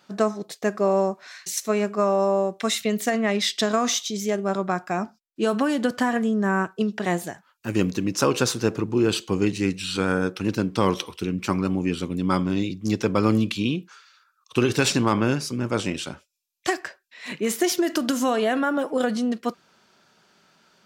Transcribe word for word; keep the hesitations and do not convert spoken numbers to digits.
dowód tego swojego poświęcenia i szczerości, zjadła robaka i oboje dotarli na imprezę. Ja wiem, ty mi cały czas tutaj próbujesz powiedzieć, że to nie ten tort, o którym ciągle mówię, że go nie mamy, i nie te baloniki, których też nie mamy, są najważniejsze. Tak. Jesteśmy tu dwoje, mamy urodziny pod